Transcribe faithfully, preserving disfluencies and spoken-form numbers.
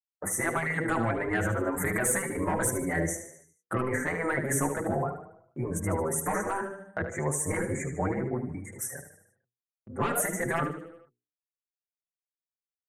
Все были довольно неожиданным фрикасе и много смеялись, кроме Шейна и Салтыкова. Им сделалось тошно, отчего смех еще более увеличился. двадцать четвёртый